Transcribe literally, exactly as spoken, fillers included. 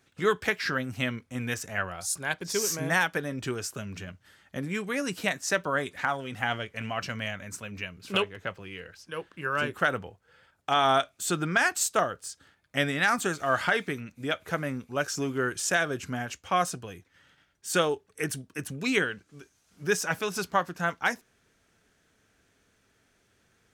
You're picturing him in this era. Snap into it, man. Snap it into a Slim Jim. And you really can't separate Halloween Havoc and Macho Man and Slim Jims for nope. like a couple of years. Nope, you're right. It's incredible. Uh, so the match starts, and the announcers are hyping the upcoming Lex Luger Savage match, possibly. So it's it's weird. This I feel this is perfect time. I